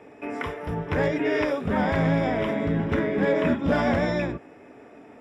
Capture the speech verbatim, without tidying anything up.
Native land, native land.